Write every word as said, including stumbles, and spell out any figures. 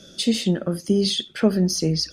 The constitution of these provinces